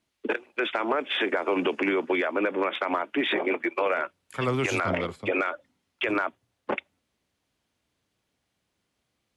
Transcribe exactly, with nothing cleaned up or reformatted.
Δεν, δεν σταμάτησε καθόλου το πλοίο που για μένα έπρεπε να σταματήσει εκείνη την ώρα. Καλά, και, να, και, να, και να